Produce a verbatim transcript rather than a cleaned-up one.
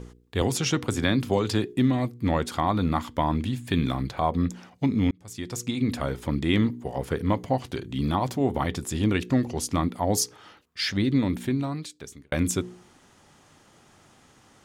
Der russische Präsident wollte immer neutrale Nachbarn wie Finnland haben und nun passiert das Gegenteil von dem, worauf er immer pochte. Die NATO weitet sich in Richtung Russland aus. Schweden und Finnland, dessen Grenze